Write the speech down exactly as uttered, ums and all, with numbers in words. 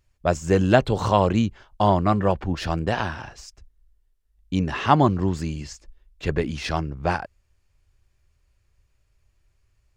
و ذلت و خواری آنان را پوشانده است. این همان روزی است که به ایشان وعده